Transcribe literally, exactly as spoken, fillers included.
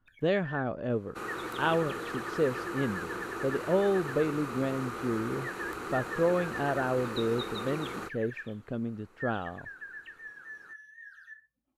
There, however, our success ended, for the Old Bailey grand jury, by throwing out our bill, prevented the case from coming to trial.